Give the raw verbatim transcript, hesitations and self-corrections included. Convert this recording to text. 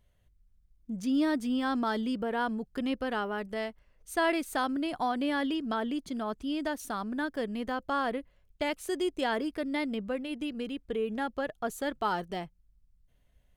जि'यां जि'यां माली ब'रा मुक्कने पर आवा'रदा ऐ, साढ़े सामने औने आह्‌ली माली चुनौतियें दा सामना करने दा भार टैक्स दी त्यारी कन्नै निब्बड़ने दी मेरी प्रेरणा पर असर पा 'रदा ऐ।